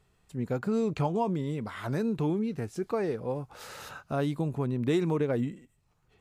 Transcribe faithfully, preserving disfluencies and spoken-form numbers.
그 경험이 많은 도움이 됐을 거예요. 아, 이공구오 님, 내일 모레가 유,